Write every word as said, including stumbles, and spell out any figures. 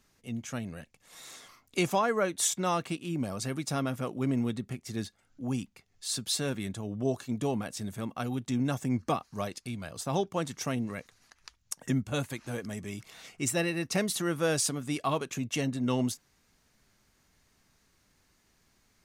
in Trainwreck. If I wrote snarky emails every time I felt women were depicted as weak, subservient or walking doormats in a film, I would do nothing but write emails. The whole point of Trainwreck, imperfect though it may be, is that it attempts to reverse some of the arbitrary gender norms